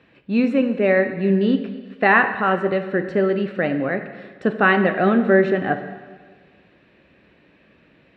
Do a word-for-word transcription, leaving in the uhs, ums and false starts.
using their unique fat-positive fertility framework to find their own version of